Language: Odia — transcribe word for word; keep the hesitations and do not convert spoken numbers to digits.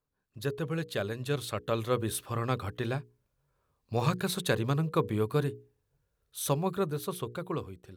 ଯେତେବେଳେ ଚ୍ୟାଲେଞ୍ଜର ସଟଲ୍‌ର ବିସ୍ଫୋରଣ ଘଟିଲା, ମହାକାଶଚାରୀମାନଙ୍କ ବିୟୋଗରେ ସମଗ୍ର ଦେଶ ଶୋକାକୁଳ ହୋଇଥିଲା।